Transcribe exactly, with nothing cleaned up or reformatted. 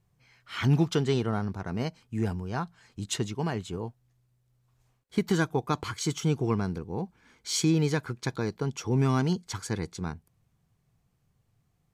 한국전쟁이 일어나는 바람에 유야무야 잊혀지고 말지요. 히트 작곡가 박시춘이 곡을 만들고 시인이자 극작가였던 조명암이 작사를 했지만